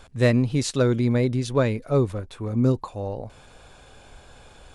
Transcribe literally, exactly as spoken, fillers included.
Then he slowly made his way over to a milk hall.